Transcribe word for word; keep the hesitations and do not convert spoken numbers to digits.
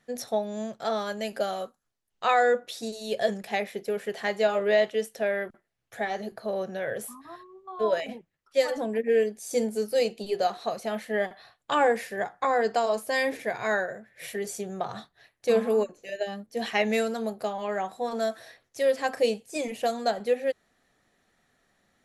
从呃那个 R P N 开始，就是它叫 Register Practical Nurse。哦，对，现在从这是薪资最低的，好像是二十二到三十二时薪吧。就是我哦，觉得就还没有那么高，然后呢，就是它可以晋升的，就是